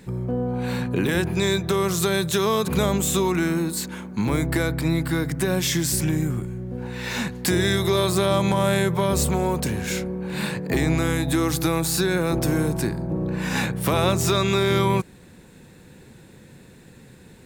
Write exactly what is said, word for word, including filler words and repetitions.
Летний дождь зайдет к нам с улиц, мы как никогда счастливы. Ты в глаза мои посмотришь и найдешь там все ответы. Пацаны